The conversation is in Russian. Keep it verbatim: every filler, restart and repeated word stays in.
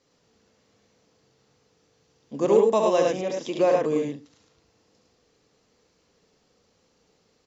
группа владимирский горбыль